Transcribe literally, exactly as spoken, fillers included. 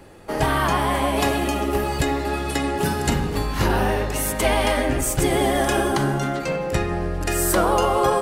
Heart stand still.